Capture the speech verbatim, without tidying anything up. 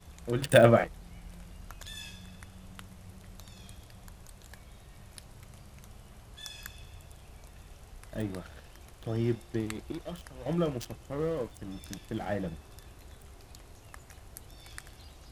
قلت ابعد. ايوه. طيب ايه اشهر عملة مسطرة في في العالم؟